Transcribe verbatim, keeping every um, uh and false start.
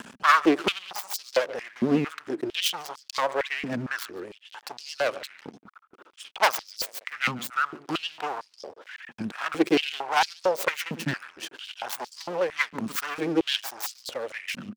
Now the economists said they believed the conditions of poverty and misery to be inevitable. Physicists pronounced them universal and advocated radical social change as the only hope of saving the masses from starvation.